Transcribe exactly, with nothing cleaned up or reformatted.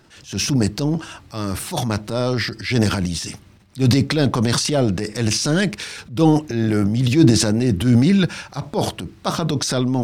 se soumettant à un formatage généralisé. Le déclin commercial des L cinq dans le milieu des années deux mille apporte paradoxalement